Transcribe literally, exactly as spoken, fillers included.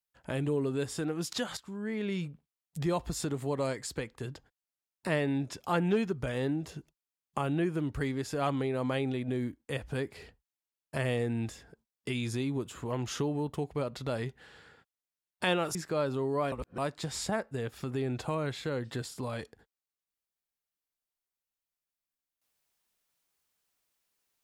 and all of this, and it was just really the opposite of what I expected. And I knew the band, I knew them previously. I mean, I mainly knew Epic and Easy, which I'm sure we'll talk about today. And I, these guys are all right. I just sat there for the entire show, just like,